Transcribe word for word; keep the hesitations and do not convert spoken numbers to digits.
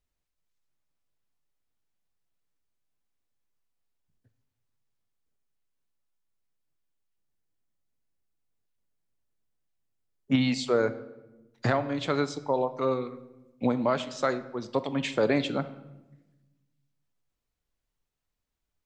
E isso é. Realmente, às vezes você coloca uma imagem que sai coisa totalmente diferente, né?